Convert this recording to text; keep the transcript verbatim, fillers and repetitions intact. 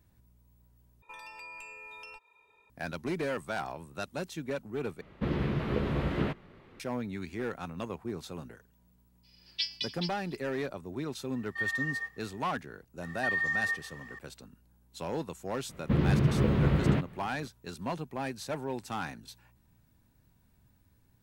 and a bleed air valve that lets you get rid of it. Showing you here on another wheel cylinder. The combined area of the wheel cylinder pistons is larger than that of the master cylinder piston. So the force that the master cylinder piston applies is multiplied several times,